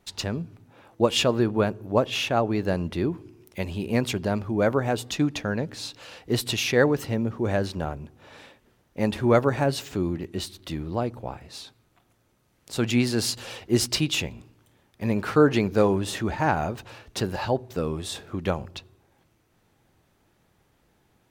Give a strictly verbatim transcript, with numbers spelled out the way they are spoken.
asked him, what shall, we, what shall we then do? And he answered them, whoever has two tunics is to share with him who has none, and whoever has food is to do likewise. So Jesus is teaching and encouraging those who have to help those who don't.